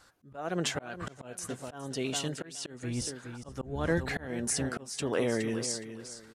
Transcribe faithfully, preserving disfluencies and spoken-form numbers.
Bottom Tribe provides the foundation for surveys of the water currents in coastal areas.